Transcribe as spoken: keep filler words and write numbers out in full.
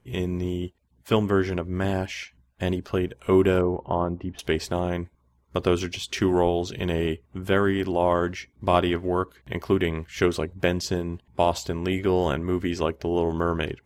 in the film version of MASH, and he played Odo on Deep Space Nine. But those are just two roles in a very large body of work, including shows like Benson, Boston Legal, and movies like The Little Mermaid.